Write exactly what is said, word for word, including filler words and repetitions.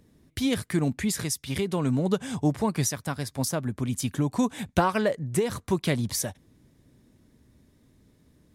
pire que l'on puisse respirer dans le monde, au point que certains responsables politiques locaux parlent d'airpocalypse.